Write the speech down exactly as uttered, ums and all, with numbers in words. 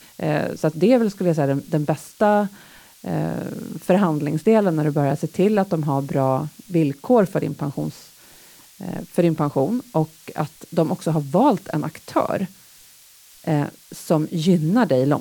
Eh, så att det är väl, skulle jag säga, den, den bästa eh, förhandlingsdelen när du börjar se till att de har bra villkor för din, pensions, eh, för din pension och att de också har valt en aktör eh, som gynnar dig